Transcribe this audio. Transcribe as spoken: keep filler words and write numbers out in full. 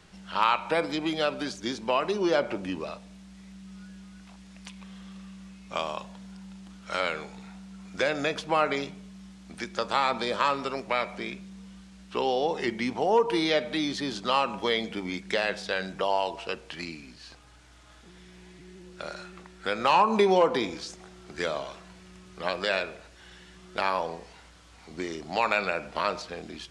After giving up this, this body, we have to give up. Uh, and then next body, the tatha dehandram prapti. So a devotee at least is not going to be cats and dogs or trees. Uh, the non-devotees, they are. Now they are, now the modern advancement is